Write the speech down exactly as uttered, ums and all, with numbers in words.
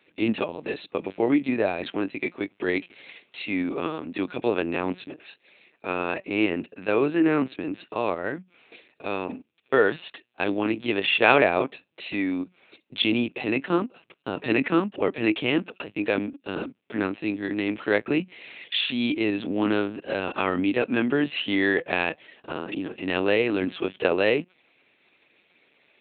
into all this. But before we do that, I just want to take a quick break to um, do a couple of announcements. Uh, and those announcements are, um, first, I want to give a shout out to Ginny Pennicamp, uh, Pennicamp or Pennicamp. I think I'm uh, pronouncing her name correctly. She is one of uh, our meetup members here at, uh, you know, in L A, Learn Swift L A.